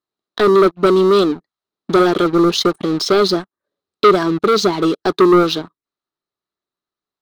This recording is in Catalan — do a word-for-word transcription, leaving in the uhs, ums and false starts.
En l'adveniment de la Revolució Francesa era empresari a Tolosa.